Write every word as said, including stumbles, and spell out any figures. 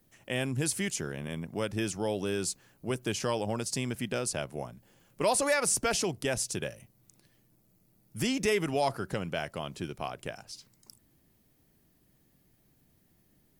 and his future and, and what his role is with the Charlotte Hornets team if he does have one. But also we have a special guest today. The David Walker coming back onto the podcast.